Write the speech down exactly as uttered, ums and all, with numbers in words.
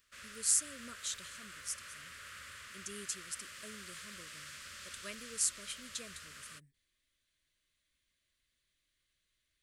He was so much the humblest of them. Indeed, he was the only humble one, that Wendy was specially gentle with him.